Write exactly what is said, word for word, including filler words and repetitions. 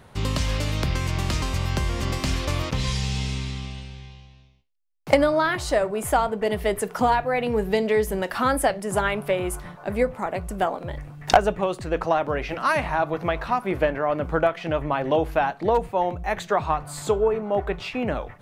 In the last show, we saw the benefits of collaborating with vendors in the concept design phase of your product development, as opposed to the collaboration I have with my coffee vendor on the production of my low-fat, low-foam, extra-hot soy mochaccino.